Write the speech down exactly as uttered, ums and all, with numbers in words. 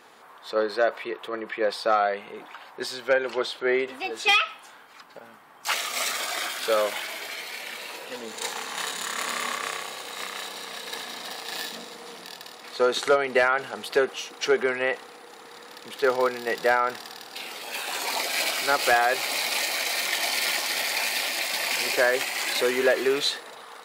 So is that twenty P S I. This is variable speed. Is it checked? So, so it's slowing down. I'm still tr triggering it. I'm still holding it down. Not bad. Okay, so you let loose.